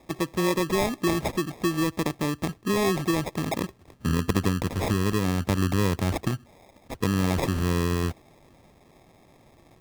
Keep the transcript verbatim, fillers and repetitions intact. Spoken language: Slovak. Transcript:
a popoludne návštívi fyzioterapeuta, nie vždy až tamto. No pri tomto, čo si hovorila, napadli dve otázky. Spomínala si, že